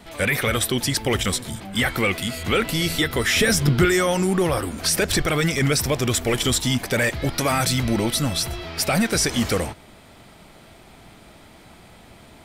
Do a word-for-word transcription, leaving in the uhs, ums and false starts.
rychle rostoucích společností. Jak velkých? Velkých jako šest bilionů dolarů. Jste připraveni investovat do společností, které utváří budoucnost? Stáhněte si eToro.